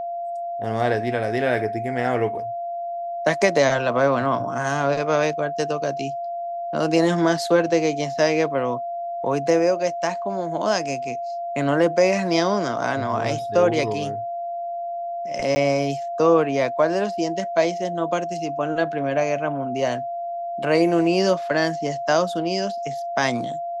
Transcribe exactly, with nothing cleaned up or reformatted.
Bueno, dale, tírala, tírala, que estoy que me hablo, pues. Estás que te habla, pa' ver, bueno, vamos a ver para ver cuál te toca a ti. No tienes más suerte que quién sabe qué, pero hoy te veo que estás como joda, que, que, que no le pegas ni a una. Ah, no, hay historia aquí. Eh, historia. ¿Cuál de los siguientes países no participó en la Primera Guerra Mundial? Reino Unido, Francia, Estados Unidos, España.